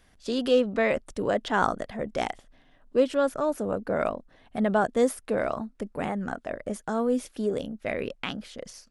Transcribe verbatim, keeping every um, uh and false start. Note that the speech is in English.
She gave birth to a child at her death, which was also a girl, and about this girl, the grandmother is always feeling very anxious.